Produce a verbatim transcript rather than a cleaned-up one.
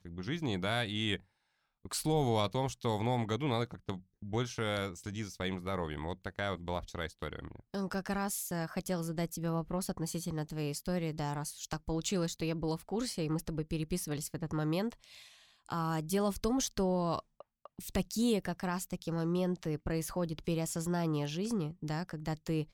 как бы жизни, да, и к слову о том, что в новом году надо как-то больше следить за своим здоровьем. Вот такая вот была вчера история у меня. Как раз хотела задать тебе вопрос относительно твоей истории, да, раз уж так получилось, что я была в курсе, и мы с тобой переписывались в этот момент. Дело в том, что в такие как раз-таки моменты происходит переосознание жизни, да, когда ты